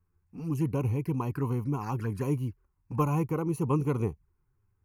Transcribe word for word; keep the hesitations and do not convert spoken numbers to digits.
مجھے ڈر ہے کہ مائکرو ویو میں آگ لگ جائے گی۔ براہ کرم اسے بند کر دیں۔